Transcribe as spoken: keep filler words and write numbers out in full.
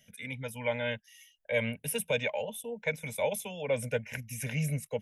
jetzt eh nicht mehr so lange. Ähm, ist es bei dir auch so? Kennst du das auch so oder sind da gr diese Riesen